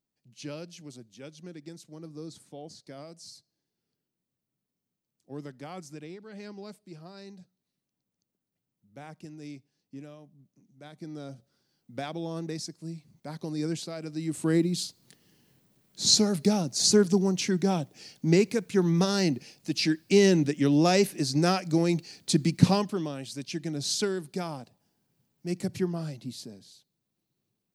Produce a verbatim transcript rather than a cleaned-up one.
judge was a judgment against one of those false gods, or the gods that Abraham left behind back in the, you know, back in the Babylon, basically, back on the other side of the Euphrates. Serve God. Serve the one true God. Make up your mind that you're in, that your life is not going to be compromised, that you're going to serve God. Make up your mind, he says.